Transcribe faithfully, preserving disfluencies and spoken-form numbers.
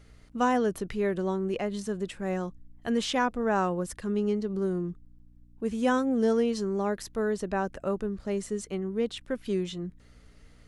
Violets appeared along the edges of the trail, and the chaparral was coming into bloom, with young lilies and larkspurs about the open places in rich profusion.